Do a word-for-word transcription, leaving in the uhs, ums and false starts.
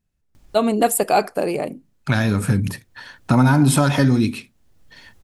ضامن نفسك اكتر يعني. ايوه فهمت. طب انا عندي سؤال حلو ليكي.